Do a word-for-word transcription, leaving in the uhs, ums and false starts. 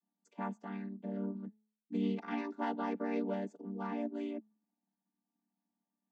Cast iron dome. The Ironclad Library was widely